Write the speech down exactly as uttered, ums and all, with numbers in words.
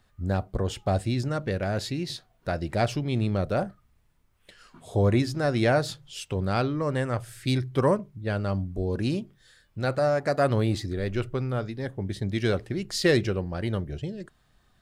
να προσπαθείς να περάσεις τα δικά σου μηνύματα χωρίς να διάς στον άλλον ένα φίλτρο για να μπορεί να τα κατανοήσει. Δηλαδή, ποιος μπορεί να δει την εκπομπή στην Digital τι βι, ξέρει και τον Μαρίνο ποιος είναι.